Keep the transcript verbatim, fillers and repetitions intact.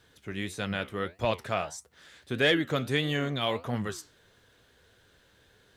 Producer Network podcast. Today we're continuing our conversation.